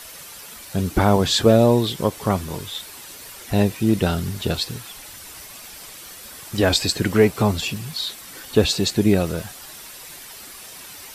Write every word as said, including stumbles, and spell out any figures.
When power swells or crumbles, have you done justice? Justice to the great conscience, justice to the other,